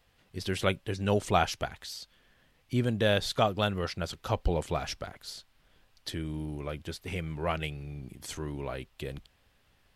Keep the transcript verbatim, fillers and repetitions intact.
is there's like there's no flashbacks. Even the Scott Glenn version has a couple of flashbacks to like just him running through like and